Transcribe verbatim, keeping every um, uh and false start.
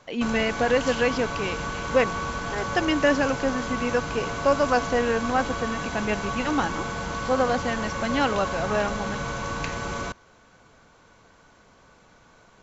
y me parece regio que, bueno, eh, también te hace lo que has decidido que todo va a ser, no vas a tener que cambiar de idioma, ¿no? Todo va a ser en español, o a ver, a ver un momento.